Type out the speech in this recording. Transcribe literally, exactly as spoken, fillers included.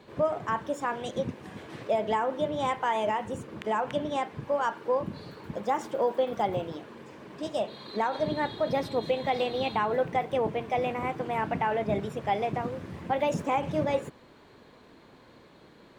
को आपके सामने एक क्लाउड गेमिंग ऐप आएगा, जिस क्लाउड गेमिंग ऐप को आपको जस्ट ओपन कर लेनी है। ठीक है, क्लाउड गेमिंग ऐप को जस्ट ओपन कर लेनी है, डाउनलोड करके ओपन कर लेना है। तो मैं यहाँ पर डाउनलोड जल्दी से कर लेता हूँ। और गाइस थैंक यू गाइस।